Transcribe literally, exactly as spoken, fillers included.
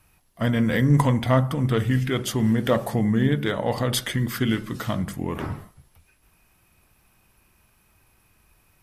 Einen engen Kontakt unterhielt er zu Metacomé, der auch als King Philip bekannt wurde.